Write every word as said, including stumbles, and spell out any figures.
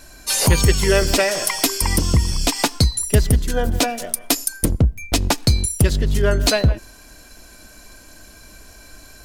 Qu'est-ce que tu aimes faire? Qu'est-ce que tu aimes faire? Qu'est-ce que tu aimes faire?